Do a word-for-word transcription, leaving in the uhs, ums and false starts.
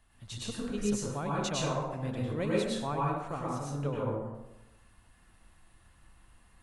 And she took a piece of white chalk and made a great white cross on the door.